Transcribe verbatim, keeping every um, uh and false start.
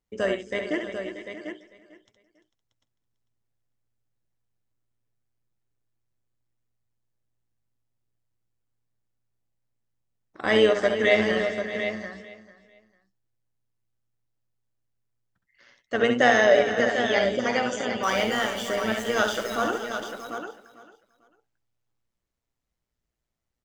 طيب فاكر طيب فاكر ايوه فاكراها فاكراها. طب انت انت في يعني في حاجه مثلا معينه مش فاهمه فيها اشرحها لك.